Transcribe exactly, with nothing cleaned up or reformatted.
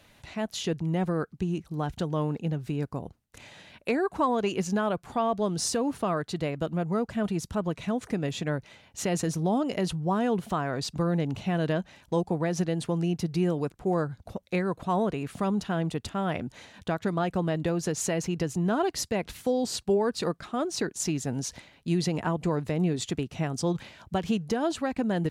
Pets should never be left alone in a vehicle. Air quality is not a problem so far today, but Monroe County's Public Health Commissioner says as long as wildfires burn in Canada, local residents will need to deal with poor air quality from time to time. Doctor Michael Mendoza says he does not expect full sports or concert seasons using outdoor venues to be canceled, but he does recommend that